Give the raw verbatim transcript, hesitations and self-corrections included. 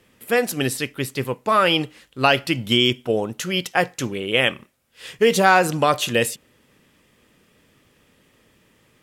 Defense Minister Christopher Pyne liked a gay porn tweet at two a.m. It has much less